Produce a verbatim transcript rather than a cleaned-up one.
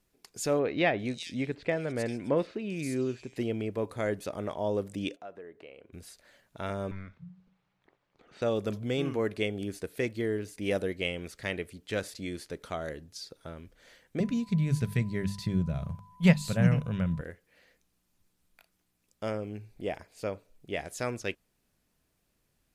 So yeah, you you could scan them in. Mostly you used the amiibo cards on all of the other games. Um, so the main mm. board game used the figures. The other games kind of just used the cards. Um, maybe you could use the figures too, though. Yes, but I don't remember. Um, yeah. So yeah, it sounds like